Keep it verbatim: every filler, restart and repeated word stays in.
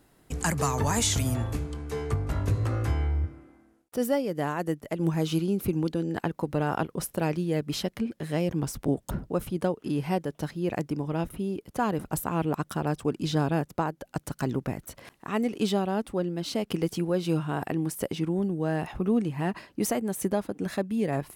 أربعة وعشرين. تزايد عدد المهاجرين في المدن الكبرى الأسترالية بشكل غير مسبوق، وفي ضوء هذا التغيير الديموغرافي تعرف أسعار العقارات والإيجارات بعض التقلبات. عن الإيجارات والمشاكل التي يواجهها المستأجرون وحلولها يسعدنا استضافة الخبيرة